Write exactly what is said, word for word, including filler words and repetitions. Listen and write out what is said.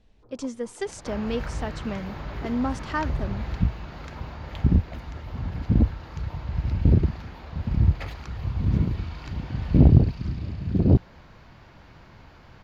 It is the system makes such men and must have them.